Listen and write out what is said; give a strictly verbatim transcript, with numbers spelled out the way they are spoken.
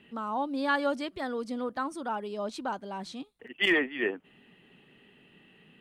မာရောမြေယာရောကျေးပြန်လို့ချင်းလို့တောင်းဆိုတာတွေရောရှိပါသလားရှင်ရှိတယ်ရှိတယ်